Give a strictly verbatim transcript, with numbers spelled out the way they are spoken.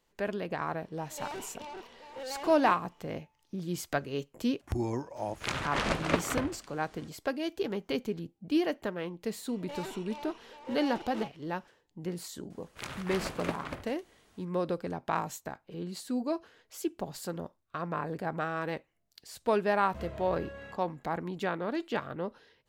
per legare la salsa. Scolate gli spaghetti, abgießen, scolate gli spaghetti e metteteli direttamente subito subito nella padella del sugo. Mescolate in modo che la pasta e il sugo si possano amalgamare. Spolverate poi con parmigiano reggiano